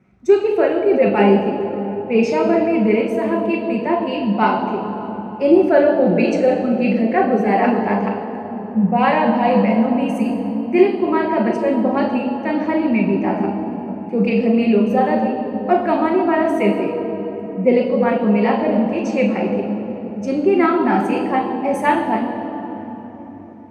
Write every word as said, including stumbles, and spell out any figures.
जो कि फलों के व्यापारी थे। पेशावर में दिलीप साहब के पिता के बाग थे। इन्हीं फलों को बेचकर उनके घर का गुजारा होता था। बारह भाई बहनों में से दिलीप कुमार का बचपन बहुत ही तन्हाई में बीता था, क्योंकि घर में लोग ज्यादा थे और कमाने वाला सिर्फ एक। दिलीप कुमार को मिलाकर उनके छह भाई थे, जिनके नाम नासिर खान, एहसान खान,